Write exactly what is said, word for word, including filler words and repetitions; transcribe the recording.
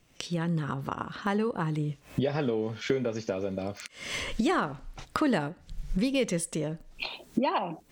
Kianawa. Hallo Ali. Ja, hallo. Schön, dass ich da sein darf. Ja, Kulla, wie geht es dir? Ja,